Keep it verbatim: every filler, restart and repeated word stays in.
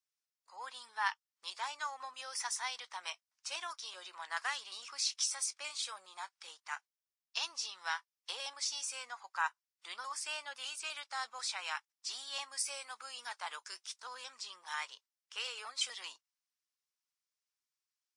後輪は荷台の重みを支えるため、チェロキーよりも長いリーフ式サスペンションになっていた。エンジンは エーエムシー 製のほか、ルノー製のディーゼルターボ車や ジーエム 製の ブイ 型ろく気筒エンジンがあり、計よん種類。